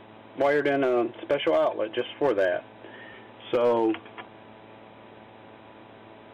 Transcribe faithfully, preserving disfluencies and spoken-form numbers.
wired in a special outlet just for that. So